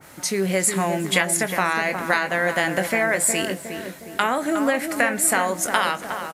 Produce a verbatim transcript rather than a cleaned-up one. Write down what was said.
to his home justified rather than the Pharisee. All who lift themselves up